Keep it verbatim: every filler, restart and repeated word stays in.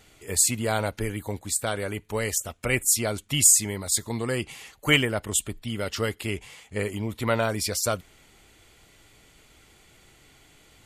eh, siriana per riconquistare Aleppo Est a prezzi altissimi, ma secondo lei quella è la prospettiva, cioè che eh, in ultima analisi Assad